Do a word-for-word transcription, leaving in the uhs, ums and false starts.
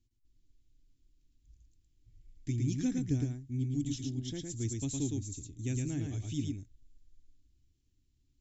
Ты никогда не будешь улучшать свои способности. Я знаю, Афина.